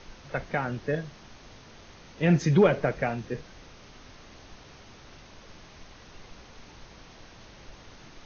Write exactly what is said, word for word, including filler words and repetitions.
attaccante, e anzi due attaccanti.